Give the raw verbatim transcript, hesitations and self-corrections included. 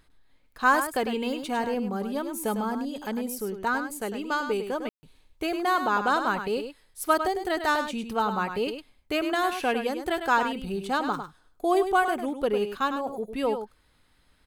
ખાસ કરીને જ્યારે મરિયમ ઝમાની અને સુલતાન સલીમા બેગમે તેમના બાબા માટે સ્વતંત્રતા જીતવા માટે તેમના ષડયંત્રકારી ભેજામાં કોઈ પણ રૂપરેખાનો ઉપયોગ